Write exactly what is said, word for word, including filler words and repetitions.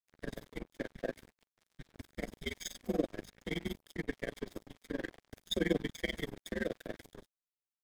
And I think that that and each school has eighty cubic inches of material. So you'll be changing material packages